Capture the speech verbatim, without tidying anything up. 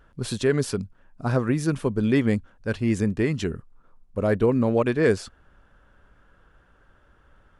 Mister Jameson, I have reason for believing that he is in danger, but I don't know what it is.